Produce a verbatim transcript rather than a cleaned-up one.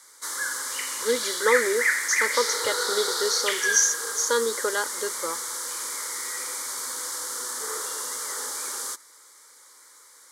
Rue du Blanc-Mur, cinquante-quatre mille deux cent dix Saint-Nicolas-de-Port.